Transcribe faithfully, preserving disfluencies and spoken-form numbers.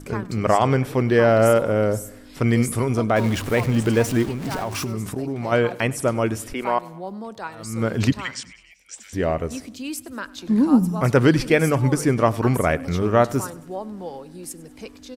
im Rahmen von der äh, von den von unseren beiden Gesprächen, liebe Leslie und ich, auch schon mit dem Frodo mal ein, zwei Mal das Thema ähm, Lieblingsspiel des Jahres. Mhm. Und da würde ich gerne noch ein bisschen drauf rumreiten. Du hattest